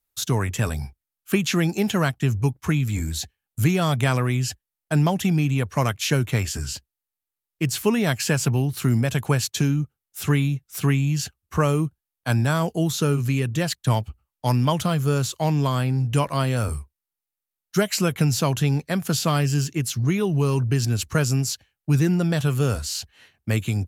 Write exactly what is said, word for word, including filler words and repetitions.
storytelling, featuring interactive book previews, V R galleries, and multimedia product showcases. It's fully accessible through MetaQuest two, three, threes, Pro, and now also via desktop on multiverse online dot i o. Drexler Consulting emphasizes its real-world business presence within the metaverse, making